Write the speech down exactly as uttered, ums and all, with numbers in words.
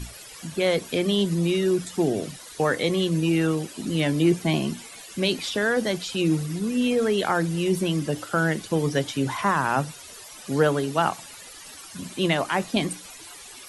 get any new tool or any new, you know, new thing, make sure that you really are using the current tools that you have really well. You know, I can't